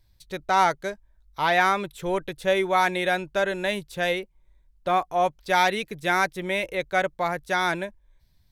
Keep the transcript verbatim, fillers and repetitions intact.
धृष्टताक आयाम छोट छै वा निरन्तर नहि छै, तँ औपचारिक जाञ्चमे एकर पहचान